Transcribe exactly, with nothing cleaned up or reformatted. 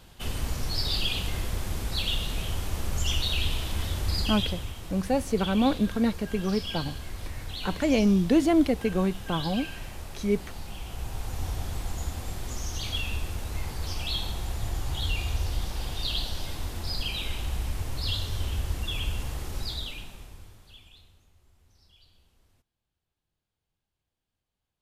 Ok, donc ça c'est vraiment une première catégorie de parents. Après il y a une deuxième catégorie de parents qui est